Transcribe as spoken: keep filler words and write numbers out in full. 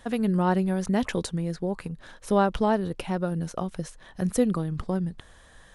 Driving and riding are as natural to me as walking, so I applied at a cab owner's office and soon got employment.